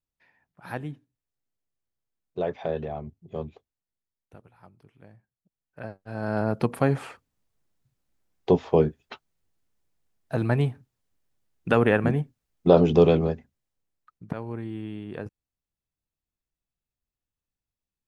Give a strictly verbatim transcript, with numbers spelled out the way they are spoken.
حالي. لعيب حالي يا عم، يلا. طب الحمد لله. آه، توب فايف. توب فايف. ألماني. دوري ألماني. لا، مش دوري ألماني. دوري